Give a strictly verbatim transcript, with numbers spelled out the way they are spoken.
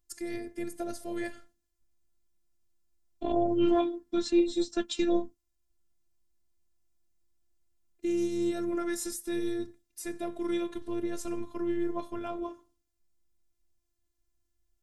Es que tienes talasfobia. Oh, no, pues sí, sí está chido. ¿Y alguna vez este se te ha ocurrido que podrías a lo mejor vivir bajo el agua?